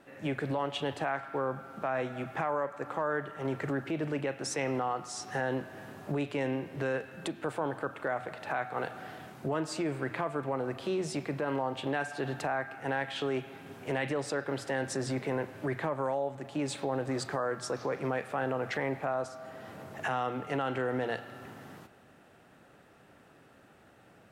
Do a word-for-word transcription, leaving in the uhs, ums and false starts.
You could launch an attack whereby you power up the card and you could repeatedly get the same nonce and weaken the, to perform a cryptographic attack on it. Once you've recovered one of the keys, you could then launch a nested attack, and actually, in ideal circumstances, you can recover all of the keys for one of these cards, like what you might find on a train pass, um, in under a minute.